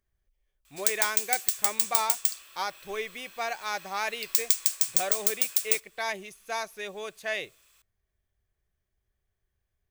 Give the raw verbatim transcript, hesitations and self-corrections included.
मोइरांगक खम्बा आ थोइबी पर आधारित धरोहरिक एकटा हिस्सा सेहो छै।